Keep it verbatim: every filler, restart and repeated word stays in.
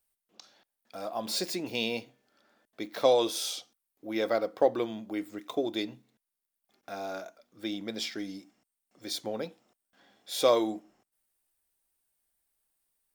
Uh, I'm sitting here because we have had a problem with recording uh, the ministry this morning. So